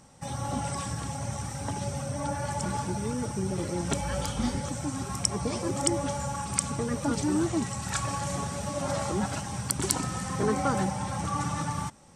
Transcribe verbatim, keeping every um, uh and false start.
Teman-teman. Teman-teman.